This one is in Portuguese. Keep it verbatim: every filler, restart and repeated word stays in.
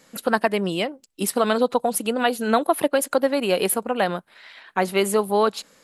Tipo, na academia. Isso pelo menos eu tô conseguindo, mas não com a frequência que eu deveria. Esse é o problema. Às vezes eu vou.